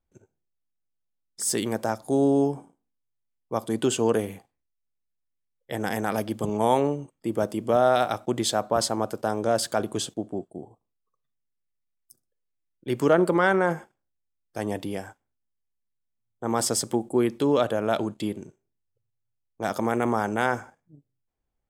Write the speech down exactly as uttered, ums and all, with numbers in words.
Seingat aku, waktu itu sore. Enak-enak lagi bengong, tiba-tiba aku disapa sama tetangga sekaligus sepupuku. "Liburan kemana?" tanya dia. Nama sesepuku itu adalah Udin. "Nggak kemana-mana,"